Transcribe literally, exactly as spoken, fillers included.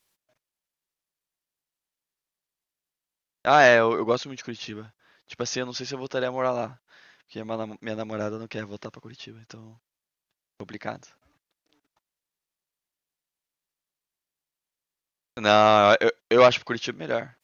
Ah, é, eu, eu gosto muito de Curitiba. Tipo assim, eu não sei se eu voltaria a morar lá. Porque minha, nam- minha namorada não quer voltar pra Curitiba, então. Complicado. Não, eu, eu acho Curitiba melhor.